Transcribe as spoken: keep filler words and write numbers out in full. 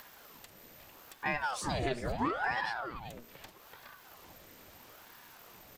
I have your